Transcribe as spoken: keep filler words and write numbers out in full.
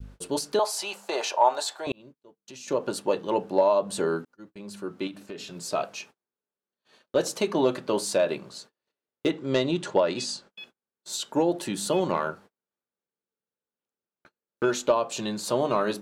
we'll still see fish on the screen. They'll just show up as white little blobs or groupings for bait fish and such. Let's take a look at those settings. Hit menu twice, scroll to sonar. First option in sonar is